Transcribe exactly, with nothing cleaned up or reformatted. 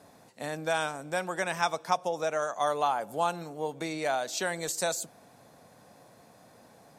And uh, then we're going to have a couple that are, are live. One will be uh, sharing his testimony.